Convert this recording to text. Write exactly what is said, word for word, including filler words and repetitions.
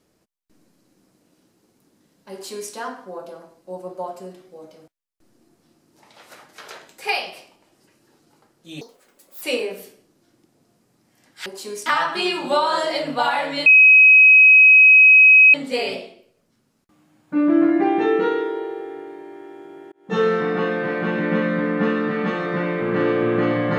I choose tap water over bottled water. Think. Eat. Save. I choose Happy World Environment Day.